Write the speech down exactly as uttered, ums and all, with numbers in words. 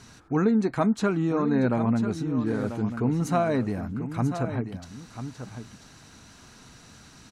원래 이제 감찰위원회라고 하는 것은 이제 어떤 검사에 대한 감찰할 기준.